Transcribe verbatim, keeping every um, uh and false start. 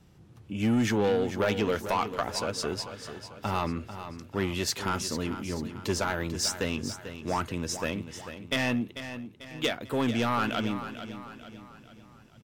usual, regular thought processes, um, where you're just constantly, you know, desiring this thing, wanting this thing, and yeah, going beyond. I mean,